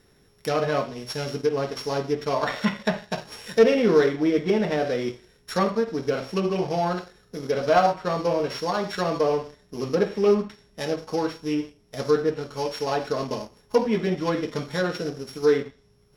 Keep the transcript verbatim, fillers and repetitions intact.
God help me, it sounds a bit like a slide guitar. At any rate, we again have a trumpet, we've got a flugelhorn, we've got a valve trombone, a slide trombone, a little bit of flute, and of course the ever difficult slide trombone. Hope you've enjoyed the comparison of the three.